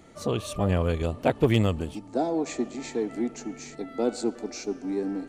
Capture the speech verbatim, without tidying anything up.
Coś wspaniałego. Tak powinno być. I dało się dzisiaj wyczuć, jak bardzo potrzebujemy